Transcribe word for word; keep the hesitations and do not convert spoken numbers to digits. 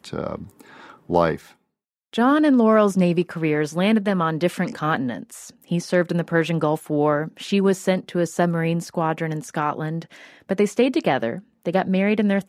uh, life. John and Laurel's Navy careers landed them on different continents. He served in the Persian Gulf War. She was sent to a submarine squadron in Scotland. But they stayed together. They got married in their